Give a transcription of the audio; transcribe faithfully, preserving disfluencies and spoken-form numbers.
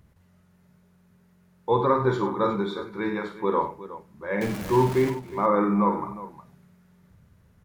Otras de sus grandes estrellas fueron Ben Turpin, Mabel Normand.